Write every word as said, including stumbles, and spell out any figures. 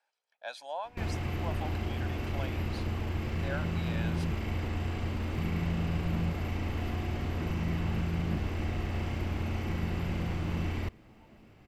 As long as the U F O community claims there is